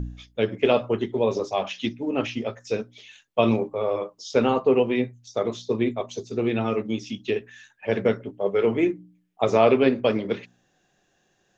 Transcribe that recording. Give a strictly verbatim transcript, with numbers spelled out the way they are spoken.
Tak bych rád poděkoval za záštitu naší akce panu senátorovi, starostovi a předsedovi Národní sítě Herbertu Paverovi a zároveň paní vrchní